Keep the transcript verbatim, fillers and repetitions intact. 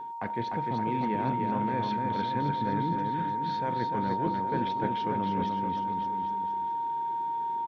Aquesta família només recentment s'ha reconegut pels taxonomistes.